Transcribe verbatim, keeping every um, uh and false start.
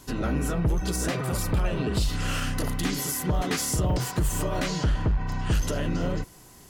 Langsam wurde es etwas peinlich, doch dieses Mal ist es aufgefallen. Deine